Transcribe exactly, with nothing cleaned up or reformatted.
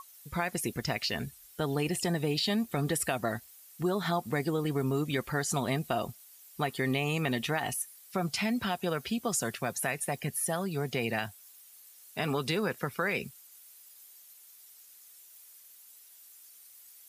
Privacy protection, the latest innovation from Discover, will help regularly remove your personal info, like your name and address, from ten popular people search websites that could sell your data. And we'll do it for free.